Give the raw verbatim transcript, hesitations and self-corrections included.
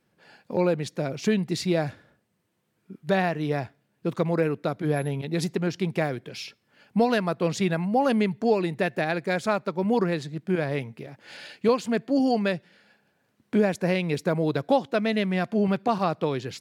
olemista syntisiä, vääriä, jotka murehduttaa Pyhän Hengen, ja sitten myöskin käytös. Molemmat on siinä, molemmin puolin tätä, älkää saattako murheelliseksi Pyhä Henkeä. Jos me puhumme Pyhästä Hengestä ja muuta, kohta menemme ja puhumme pahaa toisesta.